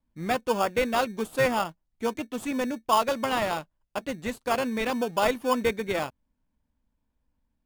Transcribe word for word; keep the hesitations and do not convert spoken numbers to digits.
ਮੈਂ ਤੁਹਾਡੇ ਨਾਲ ਗੁੱਸੇ ਹਾਂ ਕਿਉਂਕਿ ਤੁਸੀਂ ਮੈਨੂੰ ਪਾਗਲ ਬਣਾਇਆ ਅਤੇ ਜਿਸ ਕਾਰਨ ਮੇਰਾ ਮੋਬਾਈਲ ਫੋਨ ਡਿੱਗ ਗਿਆ।